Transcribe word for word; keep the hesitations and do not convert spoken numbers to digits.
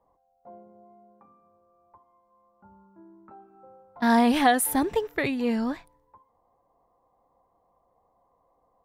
I have something for you.